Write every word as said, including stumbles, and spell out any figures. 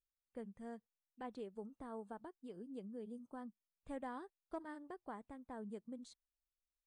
Cần Thơ, Bà Rịa Vũng Tàu và bắt giữ những người liên quan. Theo đó, công an bắt quả tang tàu Nhật Minh